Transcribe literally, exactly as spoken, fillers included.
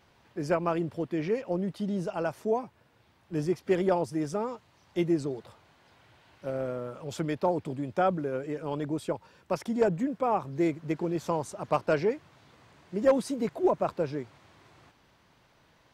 les aires marines protégées, on utilise à la fois les expériences des uns et des autres, euh, en se mettant autour d'une table et en négociant. Parce qu'il y a d'une part des, des connaissances à partager, mais il y a aussi des coûts à partager.